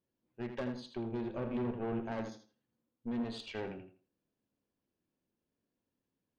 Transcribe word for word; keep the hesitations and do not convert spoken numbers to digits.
returns to his earlier role as minstrel.